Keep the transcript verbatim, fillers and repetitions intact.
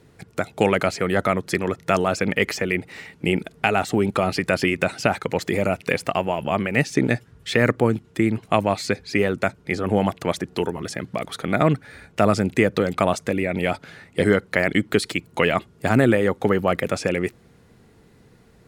että kollegasi on jakanut sinulle tällaisen Excelin, niin älä suinkaan sitä siitä sähköpostiherätteestä avaa, vaan mene sinne SharePointiin, avaa se sieltä, niin se on huomattavasti turvallisempaa, koska nämä on tällaisen tietojen kalastelijan ja, ja hyökkäjän ykköskikkoja, ja hänelle ei ole kovin vaikeaa selvittää